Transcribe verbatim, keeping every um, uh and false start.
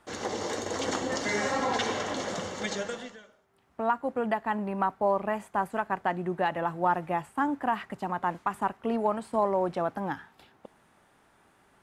Pelaku peledakan di Mapolresta Surakarta diduga adalah warga Sangkrah, Kecamatan Pasar Kliwon, Solo, Jawa Tengah.